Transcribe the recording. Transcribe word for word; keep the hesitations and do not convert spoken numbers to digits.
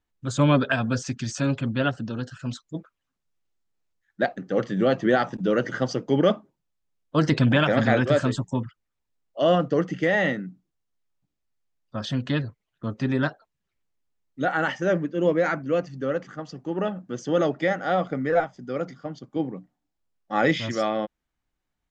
بس هما بقى بس كريستيانو كان بيلعب في الدوريات الخمسة الكبرى. لا، انت قلت دلوقتي بيلعب في الدوريات الخمسه الكبرى. قلت كان انا بيلعب في بكلمك على الدوريات الخمسة دلوقتي. الكبرى. اه، انت قلت كان. فعشان كده قلت لي لا. لا، انا حسيتك بتقول هو بيلعب دلوقتي في الدوريات الخمسه الكبرى، بس هو لو كان اه كان بيلعب في الدوريات الخمسه الكبرى. معلش بس بقى.